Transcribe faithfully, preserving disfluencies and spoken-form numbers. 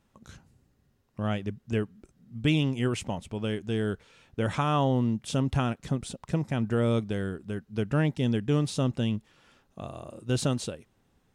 right? They're being irresponsible. They're they're they're high on some kind of some kind of drug. They're they're they're drinking. They're doing something uh, that's unsafe.